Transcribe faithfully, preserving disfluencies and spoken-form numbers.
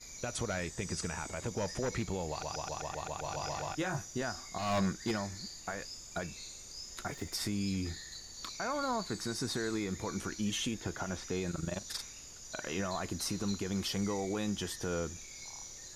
That's what I think is going to happen. I think we'll have four people a lot. Yeah, yeah. Um, you know, I, I, I could see. I don't know if it's necessarily important for Ishii to kind of stay in the mix. Uh, you know, I could see them giving Shingo a win just to